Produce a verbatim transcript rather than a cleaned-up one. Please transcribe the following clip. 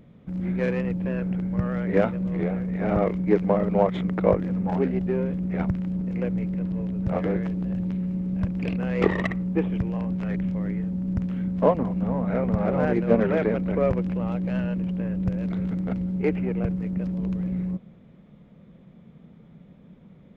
You got any time tomorrow? Yeah, yeah, yeah. I'll get Marvin Watson to call you in the morning. Will you do it? Yeah. And let me come over there. I'll do it. And, uh, uh, tonight, this is a long night for you. Oh, no, no. I don't know. I don't well, eat I know, dinner at eleven or twelve o'clock. I understand that. If you'd let me come over.